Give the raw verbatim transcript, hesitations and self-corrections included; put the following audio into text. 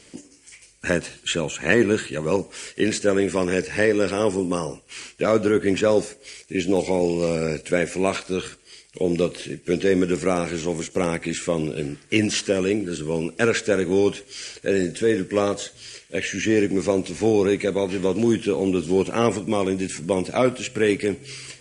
Het zelfs heilig, jawel, instelling van het heilige avondmaal. De uitdrukking zelf is nogal uh, twijfelachtig, omdat punt één met de vraag is of er sprake is van een instelling. Dat is wel een erg sterk woord. En in de tweede plaats excuseer ik me van tevoren. Ik heb altijd wat moeite om het woord avondmaal in dit verband uit te spreken.